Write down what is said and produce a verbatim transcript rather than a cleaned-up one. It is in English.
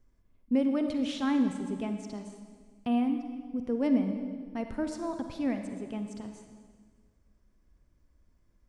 Midwinter's shyness is against us, and, with the women, my personal appearance is against us.